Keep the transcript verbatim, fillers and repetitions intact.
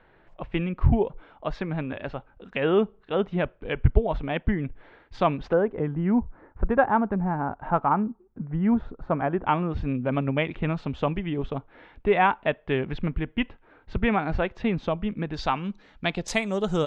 at finde en kur og simpelthen altså redde, redde de her beboere, som er i byen, som stadig er i live. For det der er med den her Harran-virus, som er lidt anderledes end hvad man normalt kender som zombie-viruser, det er, at øh, hvis man bliver bidt, så bliver man altså ikke til en zombie med det samme. Man kan tage noget, der hedder